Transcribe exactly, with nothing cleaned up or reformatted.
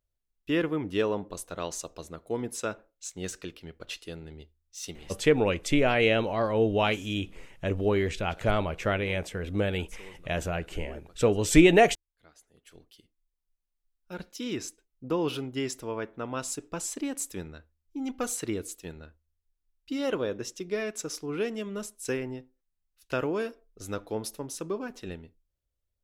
Первым делом постарался познакомиться с несколькими почтенными семействами. Tim Roye, T I M R O Y E at warriors dot com. I try to answer as many as I can. So we'll see you next. Красные чулки. Артист должен действовать на массы посредственно и непосредственно. Первое достигается служением на сцене, второе – знакомством с обывателями.